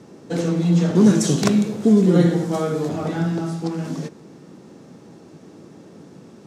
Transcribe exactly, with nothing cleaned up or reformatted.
Zaciągnięcia pożyczki, której uchwały były omawiane na wspólnym